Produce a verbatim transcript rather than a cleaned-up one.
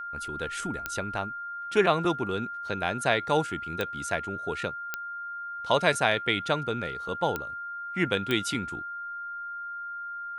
球的数量相当，这让勒布伦很难在高水平的比赛中获胜。淘汰赛被张本美和爆冷，日本队庆祝。